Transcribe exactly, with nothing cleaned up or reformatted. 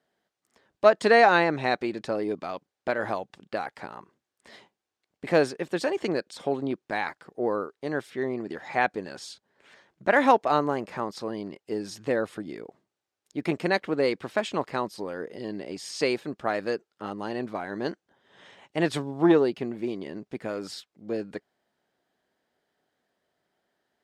But today I am happy to tell you about BetterHelp dot com. Because if there's anything that's holding you back or interfering with your happiness, BetterHelp Online Counseling is there for you. You can connect with a professional counselor in a safe and private online environment, and it's really convenient because with the